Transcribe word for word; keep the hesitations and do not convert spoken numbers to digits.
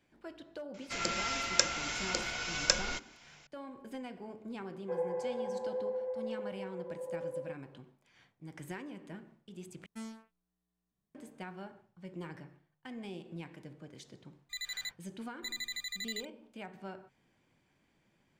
което то обича да прави след част от живота, то за него няма да има значение, защото то няма реална представа за времето. Наказанията и дисциплината става веднага, а не някъде в бъдещето. Затова вие трябва